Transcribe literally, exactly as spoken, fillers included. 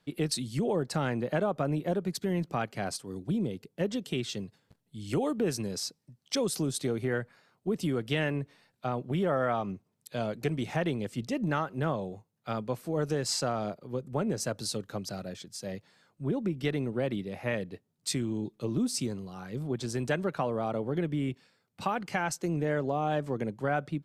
It's your time to ed up on the EdUp Experience podcast, where we make education your business. Joe Sallustio here with you again. Uh, we are um, uh, going to be heading, if you did not know, uh, before this, uh, when this episode comes out, I should say, we'll be getting ready to head to Ellucian Live, which is in Denver, Colorado. We're going to be podcasting there live. We're going to grab people